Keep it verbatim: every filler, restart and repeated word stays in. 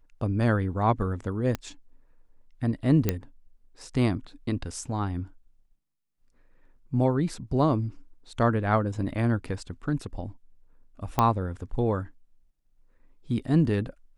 a merry robber of the rich, and ended, stamped into slime. Maurice Blum started out as an anarchist of principle, a father of the poor. He ended